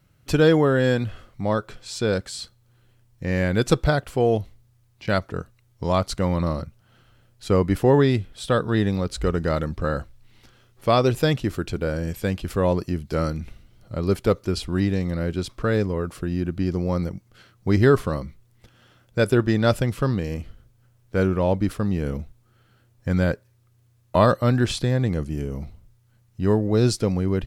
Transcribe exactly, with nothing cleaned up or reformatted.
Today we're in Mark six, and it's a packed full chapter. Lots going on. So before we start reading, let's go to God in prayer. Father, thank you for today. Thank you for all that you've done. I lift up this reading, and I just pray, Lord, for you to be the one that we hear from, that there be nothing from me, that it would all be from you, and that our understanding of you, your wisdom, we would